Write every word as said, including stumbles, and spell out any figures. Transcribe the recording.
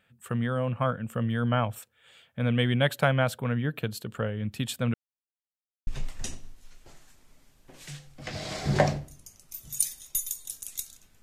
from your own heart and from your mouth. And then maybe next time ask one of your kids to pray and teach them to